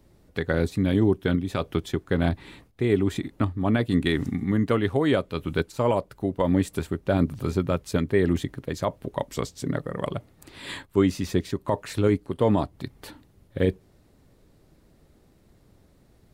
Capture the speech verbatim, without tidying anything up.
ja sinna juurde on lisatud siukene teelusi, noh, ma nägingi, mind oli hoiatatud, et salat Kuuba mõistes võib tähendada seda, et see on teelusika täis hapukapsast sinna kõrvale. Või siis, eks ju, kaks lõiku tomatit. Et